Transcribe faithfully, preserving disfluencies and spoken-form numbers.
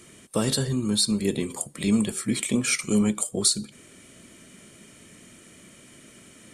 Weiterhin müssen wir dem Problem der Flüchtlingsströme große